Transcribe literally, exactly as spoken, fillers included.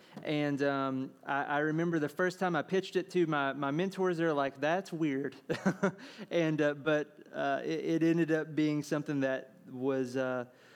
And um, I, I remember the first time I pitched it to my, my mentors, they're like, that's weird. and uh, But uh, it, it ended up being something that was uh,